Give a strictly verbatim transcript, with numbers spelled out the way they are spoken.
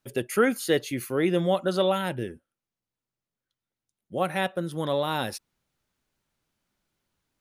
If the truth sets you free, then what does a lie do? What happens when a lie is